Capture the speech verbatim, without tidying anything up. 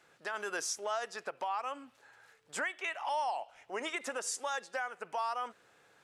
down to the sludge at the bottom. Drink it all. When you get to the sludge down at the bottom,